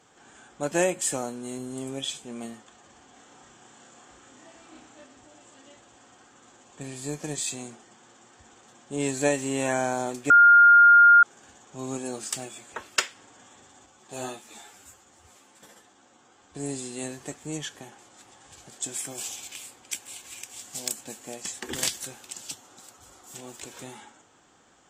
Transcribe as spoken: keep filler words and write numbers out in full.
Мотоэксел, не, не обращайте внимания. Президент России. И сзади я вывалился нафиг. Так. Президент, это книжка от часов. Вот такая ситуация. Вот такая.